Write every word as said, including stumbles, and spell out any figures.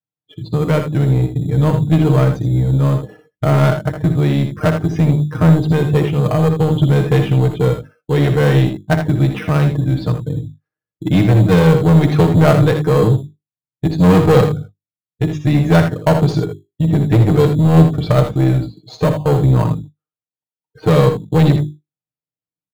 It's not about doing anything. You're not visualizing. You're not uh, actively practicing kindness meditation or other forms of meditation which are where you're very actively trying to do something. Even the when we talk about let go, it's not a verb. It's the exact opposite. You can think of it more precisely as stop holding on. So when you